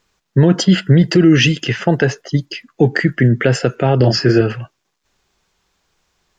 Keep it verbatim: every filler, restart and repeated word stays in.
Motifs mythologiques et fantastiques occupent une place à part dans ses œuvres.